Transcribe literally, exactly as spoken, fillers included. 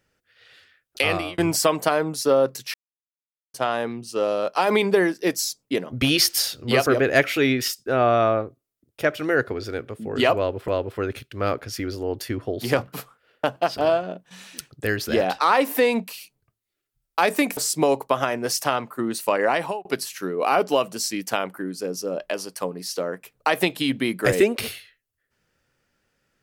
And um, even sometimes uh, to ch- times, uh, I mean, there's it's you know Beast yep, for a yep. bit. Actually, uh, Captain America was in it before yep. as well. Before before they kicked him out because he was a little too wholesome. Yep. So, there's that. Yeah, I think I think the smoke behind this Tom Cruise fire. I hope it's true. I'd love to see Tom Cruise as a as a Tony Stark. I think he'd be great. I think.